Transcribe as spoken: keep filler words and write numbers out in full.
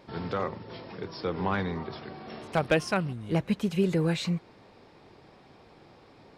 C'est un bassin minier. La petite ville de Washington